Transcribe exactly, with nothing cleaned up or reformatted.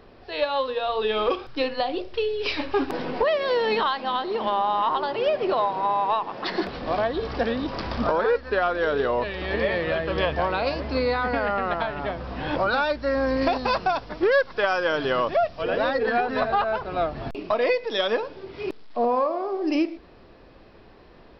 Say olio olio. You're lady. Well, yeah, yeah, yeah. Lady, yeah. Lady. Oh, it's yeah, yeah, yeah. Oh, lady, yeah. Oh, lady. It's yeah, yeah, yeah. Oh, lady, yeah. Oh, lady, yeah. Oh, lady.